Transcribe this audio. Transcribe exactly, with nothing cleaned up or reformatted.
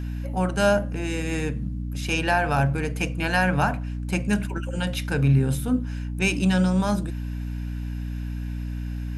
Orada e, şeyler var, böyle tekneler var. Tekne turlarına çıkabiliyorsun ve inanılmaz